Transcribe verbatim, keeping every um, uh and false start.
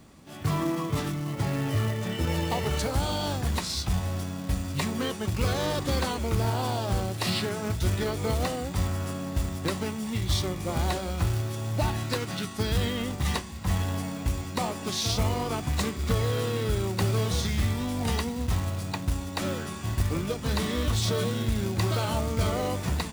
Other times, you make me glad that I'm alive, sharing together, helping me survive. What did you think about the sun up today with us, you? Let me hear you say, without love